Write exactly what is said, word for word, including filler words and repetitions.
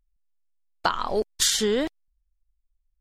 保持